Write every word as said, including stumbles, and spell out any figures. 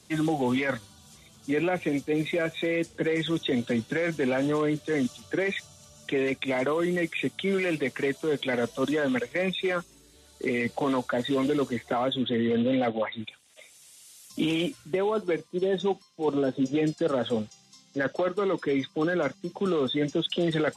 mismo gobierno, y es la sentencia C trescientos ochenta y tres del año veinte veintitrés, que declaró inexequible el decreto de declaratoria de emergencia eh, con ocasión de lo que estaba sucediendo en La Guajira. Y debo advertir eso por la siguiente razón. De acuerdo a lo que dispone el artículo doscientos quince de la